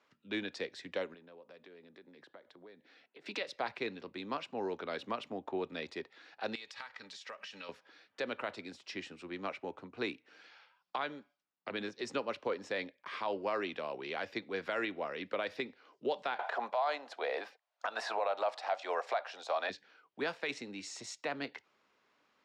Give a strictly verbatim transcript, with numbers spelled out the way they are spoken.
lunatics who don't really know what they're doing and didn't expect to win. If he gets back in, it'll be much more organised, much more coordinated, and the attack and destruction of democratic institutions will be much more complete. I'm, I mean, it's not much point in saying how worried are we. I think we're very worried, but I think what that combines with, and this is what I'd love to have your reflections on, is we are facing these systemic